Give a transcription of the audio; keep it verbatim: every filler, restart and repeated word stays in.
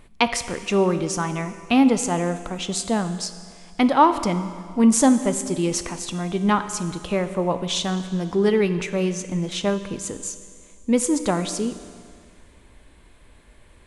expert jewelry designer and a setter of precious stones, and often, when some fastidious customer did not seem to care for what was shown from the glittering trays in the showcases, Missus Darcy